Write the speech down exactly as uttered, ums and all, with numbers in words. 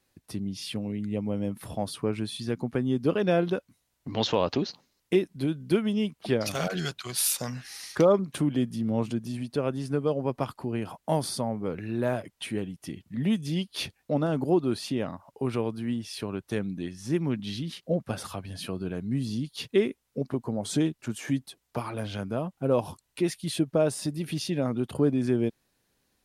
cette émission. Il y a moi-même François, je suis accompagné de Reynald. Bonsoir à tous. Et de Dominique. Salut à tous. Comme tous les dimanches de dix-huit heures à dix-neuf heures, on va parcourir ensemble l'actualité ludique. On a un gros dossier hein, aujourd'hui sur le thème des emojis. On passera bien sûr de la musique et on peut commencer tout de suite par l'agenda. Alors, qu'est-ce qui se passe ? C'est difficile hein, de trouver des événements